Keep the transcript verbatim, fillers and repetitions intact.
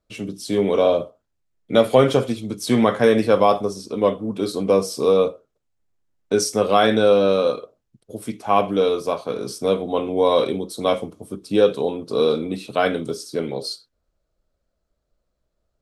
Beziehung oder in einer freundschaftlichen Beziehung, man kann ja nicht erwarten, dass es immer gut ist und dass äh, es eine reine profitable Sache ist, ne, wo man nur emotional von profitiert und äh, nicht rein investieren muss.